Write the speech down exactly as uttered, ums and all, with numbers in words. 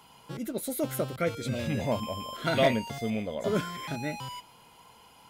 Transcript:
いつもそそくさと帰ってしまうんで。まあまあまあ、ラーメンってそういうもんだから。それがね。